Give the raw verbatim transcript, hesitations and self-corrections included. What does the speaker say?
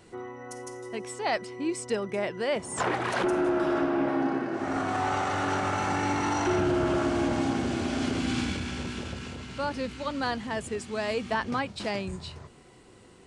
Except you still get this. But if one man has his way, that might change.